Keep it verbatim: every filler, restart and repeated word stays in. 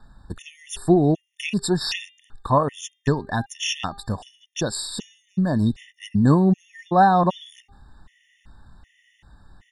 The fool eats a sh cars built at the shops to hold just so many, no allowed.